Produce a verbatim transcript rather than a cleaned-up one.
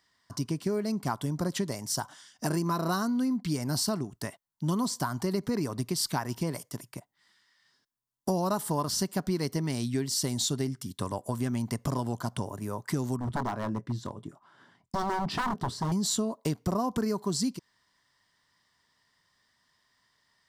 che ho elencato in precedenza rimarranno in piena salute, nonostante le periodiche scariche elettriche. Ora forse capirete meglio il senso del titolo, ovviamente provocatorio, che ho voluto dare all'episodio. In un certo senso è proprio così che